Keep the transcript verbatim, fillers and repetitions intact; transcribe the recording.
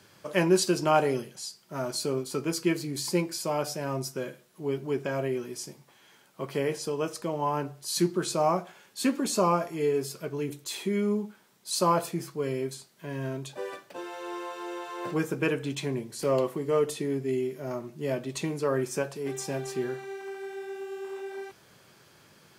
And this does not alias. Uh, so, so this gives you sync saw sounds that with, without aliasing. Okay, so let's go on. Super saw. Super saw is, I believe, two sawtooth waves and with a bit of detuning. So if we go to the, um, yeah, detune's already set to eight cents here.